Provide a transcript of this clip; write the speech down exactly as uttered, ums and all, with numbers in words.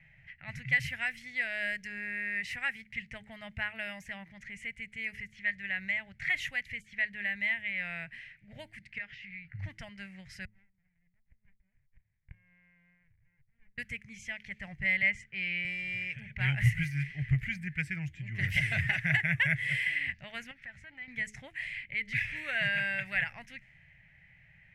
En tout cas, je suis ravie, euh, de, je suis ravie depuis le temps qu'on en parle. On s'est rencontrés cet été au Festival de la Mer, au très chouette Festival de la Mer. Et euh, gros coup de cœur, je suis contente de vous recevoir. Deux techniciens qui étaient en P L S et ou pas. On peut, plus, on peut plus se déplacer dans le studio. Heureusement que personne n'a une gastro. Et du coup, euh, voilà. En tout cas,